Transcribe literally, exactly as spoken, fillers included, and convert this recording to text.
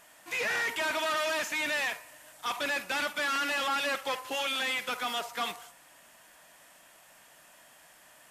कि अकबर ओवैसी ने अपने दर पे आने वाले को फूल नहीं तो कम अज कम